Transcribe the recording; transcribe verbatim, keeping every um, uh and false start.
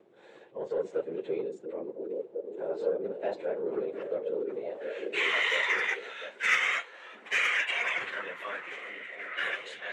Also, the stuff in between is the problem. Uh, so I'm going to fast track recruiting for Doctor Lugan.